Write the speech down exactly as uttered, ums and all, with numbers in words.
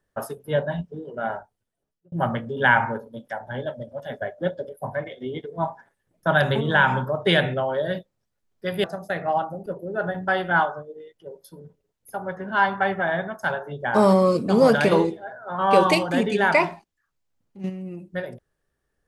và sinh viên đấy, ví dụ là lúc mà mình đi làm rồi thì mình cảm thấy là mình có thể giải quyết được cái khoảng cách địa lý, đúng không? Sau này mình đi làm mình có tiền rồi ấy, cái việc trong Sài Gòn giống kiểu cuối tuần anh bay vào rồi kiểu chủ, xong rồi thứ hai anh bay về nó chả là gì cả. Ờ, Xong đúng hồi rồi, kiểu đấy ờ, kiểu thích hồi đấy thì đi tìm làm cách. Ừm. bên lại